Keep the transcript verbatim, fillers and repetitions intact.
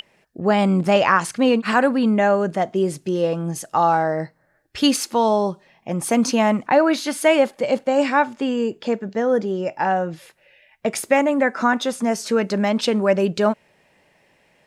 when they ask me, how do we know that these beings are peaceful and sentient? I always just say if if they have the capability of expanding their consciousness to a dimension where they don't